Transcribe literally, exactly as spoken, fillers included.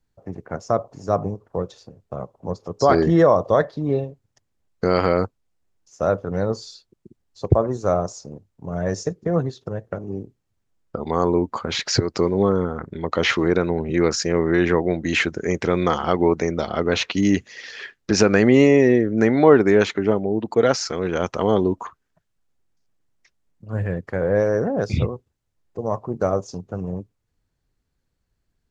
Ele cara, sabe pisar bem forte, assim, tá? Mostra, tô Sei. aqui, ó, tô aqui, hein? Aham. Sabe? Pelo menos só pra avisar, assim. Mas sempre tem um risco, né, cara? E Tá maluco. Acho que se eu tô numa, numa cachoeira, num rio, assim, eu vejo algum bicho entrando na água ou dentro da água, acho que precisa nem me, nem me morder, acho que eu já morro do coração já, tá maluco. É, cara, é, é só tomar cuidado, assim, também.